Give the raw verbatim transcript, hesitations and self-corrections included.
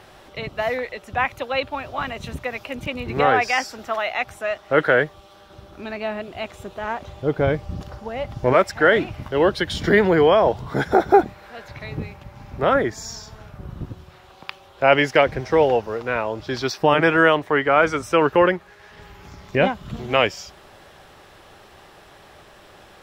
it, there, it's back to waypoint one. It's just going to continue to go, nice. I guess, until I exit. Okay. I'm going to go ahead and exit that. Okay. Quit. Well, that's okay. Great. It works extremely well. That's crazy. Nice. Abby's got control over it now, and she's just flying it around for you guys. Is it still recording? Yeah? Yeah. Nice.